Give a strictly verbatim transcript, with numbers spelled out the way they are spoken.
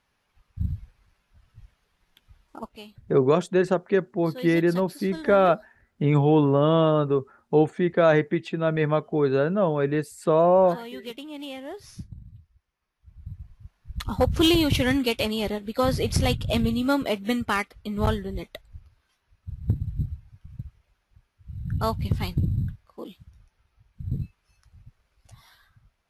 Ok. Eu gosto dele, sabe por quê? So Porque is it ele não successful, Romeo? fica enrolando ou fica repetindo a mesma coisa. Não, ele só. So are you getting any errors? Hopefully you shouldn't get any error because it's like a minimum admin part involved in it. Okay, fine. Cool.